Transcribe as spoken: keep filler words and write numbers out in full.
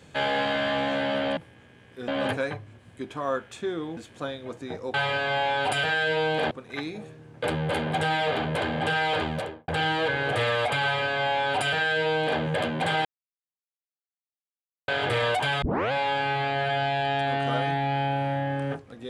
Okay, guitar two is playing with the open, open E.